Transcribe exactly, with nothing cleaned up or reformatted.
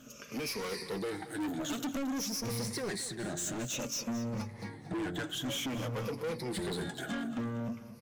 Ну что, тогда они... Что ты погрузишь, что ты сделать собирался начать? Нет, я посвящение, а потом поэтому сказать.